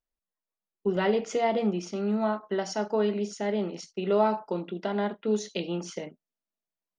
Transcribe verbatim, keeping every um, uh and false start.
Udaletxearen diseinua plazako elizaren estiloa kontutan hartuz egin zen.